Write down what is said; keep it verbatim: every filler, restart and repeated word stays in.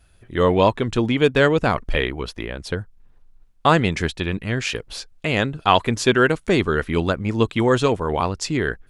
"You're welcome to leave it there without pay," was the answer. "I'm interested in airships, and I'll consider it a favor if you'll let me look yours over while it's here."